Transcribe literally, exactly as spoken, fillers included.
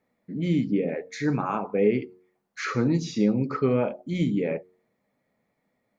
异野芝麻为唇形科异野